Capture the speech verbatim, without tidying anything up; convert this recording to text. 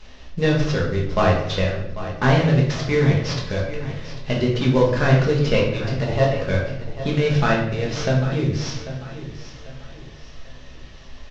"No, sir," replied Jim. "I am an experienced cook, and if you will kindly take me to the head cook, he may find me of some use."